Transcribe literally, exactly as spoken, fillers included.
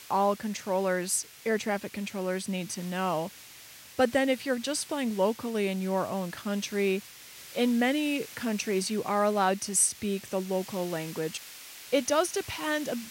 all controllers, air traffic controllers need to know. But then if you're just flying locally in your own country, in many countries you are allowed to speak the local language. It does depend a